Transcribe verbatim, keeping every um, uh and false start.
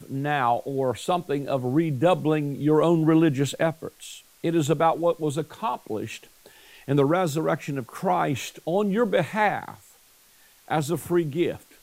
now or something of redoubling your own religious efforts. It is about what was accomplished in the resurrection of Christ on your behalf as a free gift.